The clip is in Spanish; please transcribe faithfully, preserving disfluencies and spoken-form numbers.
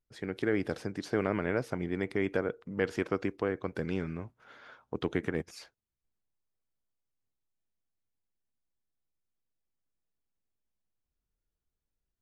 Si uno quiere evitar sentirse de unas maneras, también tiene que evitar ver cierto tipo de contenido, ¿no? ¿O tú qué crees?